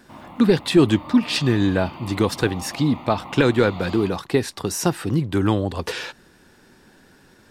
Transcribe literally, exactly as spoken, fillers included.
L'ouverture du Pulcinella d'Igor Stravinsky par Claudio Abbado et l'Orchestre symphonique de Londres.